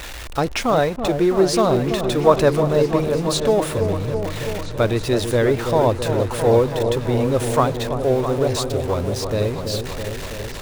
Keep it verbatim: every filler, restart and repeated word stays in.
I try to be resigned to whatever may be in store for me, but it is very hard to look forward to being a fright all the rest of one's days.